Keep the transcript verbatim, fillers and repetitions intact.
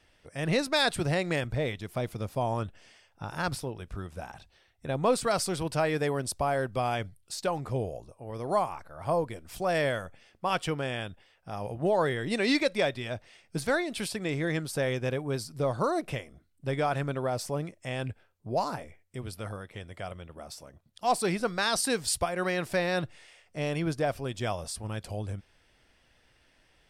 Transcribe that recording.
And his match with Hangman Page at Fight for the Fallen uh, absolutely proved that. You know, most wrestlers will tell you they were inspired by Stone Cold or The Rock or Hogan, Flair, Macho Man, uh, Warrior. You know, you get the idea. It was very interesting to hear him say that it was the Hurricane that got him into wrestling and why it was the Hurricane that got him into wrestling. Also, he's a massive Spider-Man fan, and he was definitely jealous when I told him